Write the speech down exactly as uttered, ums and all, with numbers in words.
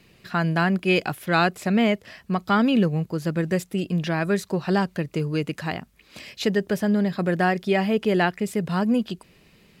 ख़ानदान के अफराद समेत मकामी लोगों को ज़बरदस्ती इन ड्राइवर्स को हलाक करते हुए दिखाया। शिद्दत पसंदों ने खबरदार किया है कि इलाके से भागने की